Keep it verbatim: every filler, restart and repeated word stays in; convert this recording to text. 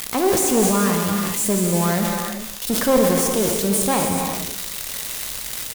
I don't see why, said Moore. He could have escaped instead.